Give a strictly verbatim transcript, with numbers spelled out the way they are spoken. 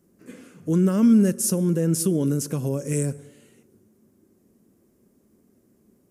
Och namnet som den sonen ska ha är